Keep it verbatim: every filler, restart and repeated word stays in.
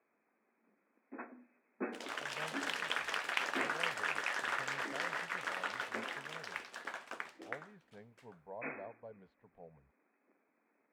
All these things were brought about by Mister Pullman.